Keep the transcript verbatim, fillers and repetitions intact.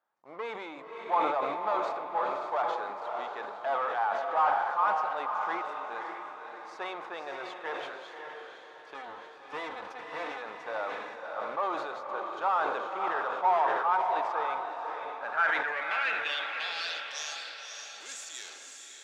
Maybe one of the most important questions we could ever ask. God constantly treats the same thing in the scriptures. To David, to Gideon, to uh, Moses, to John, to Peter, to Paul, constantly saying and having to remind them